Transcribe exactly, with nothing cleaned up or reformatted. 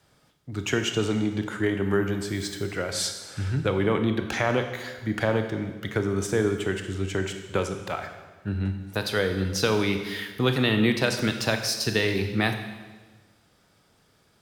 The church doesn't need to create emergencies to address, mm-hmm. that we don't need to panic, be panicked in, because of the state of the church, because the church doesn't die. Mm-hmm. That's right. And so we, we're looking at a New Testament text today, Matthew